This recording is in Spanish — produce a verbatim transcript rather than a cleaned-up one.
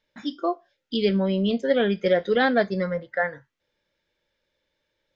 mágico y del movimiento de la literatura latinoamericana.